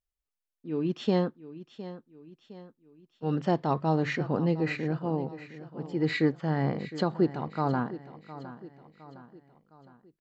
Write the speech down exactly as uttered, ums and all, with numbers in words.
有一天，有一天，有一天，有一天，我们在祷告的时候，那个时候，我记得是在教会祷告啦。